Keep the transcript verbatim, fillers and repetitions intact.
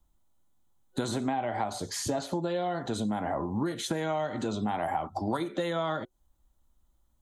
Doesn't matter how successful they are. It doesn't matter how rich they are. It doesn't matter how great they are.